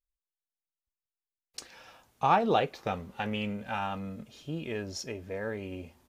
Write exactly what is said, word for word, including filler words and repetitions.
I liked them. I mean, um, he is a very